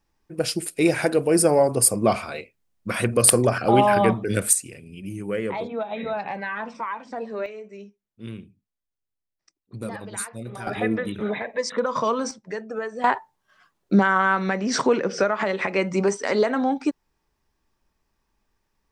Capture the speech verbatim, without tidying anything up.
بشوف اي حاجه بايظه واقعد اصلحها يعني. بحب اصلح قوي الحاجات اه، بنفسي، يعني دي هوايه برضه. ايوه ايوه، انا عارفه عارفه الهوايه دي. امم لا ببقى بالعكس، ما مستمتع قوي بحبش ما بيها. بحبش كده خالص، بجد بزهق. ما ماليش خلق بصراحه للحاجات دي، بس اللي انا ممكن